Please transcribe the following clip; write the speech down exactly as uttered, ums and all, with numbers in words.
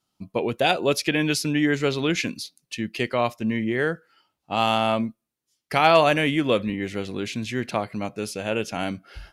But with that, let's get into some New Year's resolutions to kick off the new year. Um, Kyle, I know you love New Year's resolutions. You were talking about this ahead of time.